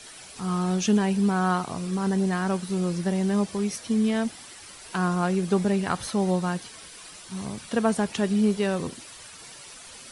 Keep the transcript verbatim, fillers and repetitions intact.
Žena ich má, má na ne nárok z, z verejného poistenia a je dobre ich absolvovať. Treba začať hneď